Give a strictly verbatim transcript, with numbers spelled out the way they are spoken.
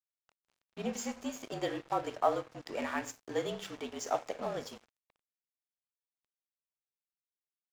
Universities in the Republic are looking to enhance learning through the use of technology.